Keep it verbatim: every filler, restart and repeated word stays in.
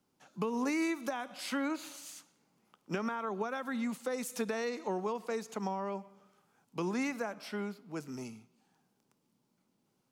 Believe that truth, no matter whatever you face today or will face tomorrow. Believe that truth with me.